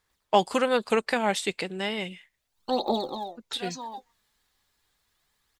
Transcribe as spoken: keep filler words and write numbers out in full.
어, 그러면 그렇게 할 수 있겠네. 어, 어, 어. 그치? 그래서